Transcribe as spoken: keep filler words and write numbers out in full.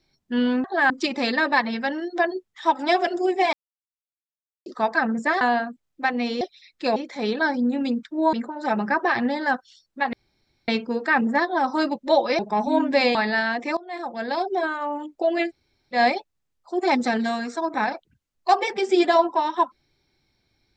Ừm, tức là chị thấy là bạn ấy vẫn vẫn học nhá, vẫn vui vẻ. Chị có cảm giác là bạn ấy kiểu thấy là hình như mình thua, mình không giỏi bằng các bạn, nên là bạn ấy cứ cảm giác là hơi bực bội ấy. Có hôm về hỏi là thế hôm nay học ở lớp mà cô Nguyên đấy không thèm trả lời, xong rồi bảo ấy, có biết cái gì đâu, có học